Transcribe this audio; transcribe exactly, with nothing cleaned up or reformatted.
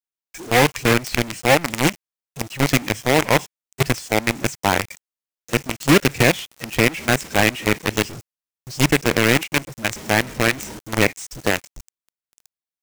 All turns uniformly, and using a fall-off, it is forming a spike. Let me clear the cache and change my spline shape a little. See that the arrangement of my spline points reacts to that.